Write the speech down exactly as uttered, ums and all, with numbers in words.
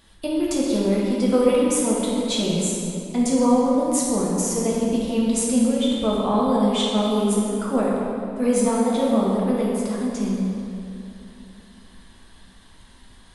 In particular, he devoted himself to the chase and to all woodland sports, so that he became distinguished above all other chevaliers of the court for his knowledge of all that relates to hunting.